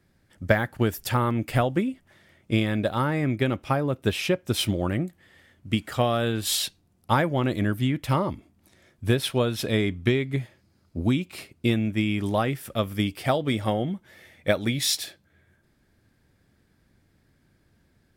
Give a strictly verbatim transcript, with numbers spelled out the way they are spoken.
Back with Tom Kelby, and I am going to pilot the ship this morning because I want to interview Tom. This was a big week in the life of the Kelby home, at least